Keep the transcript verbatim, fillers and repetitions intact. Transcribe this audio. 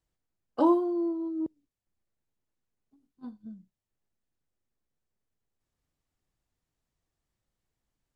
おー、うんうん。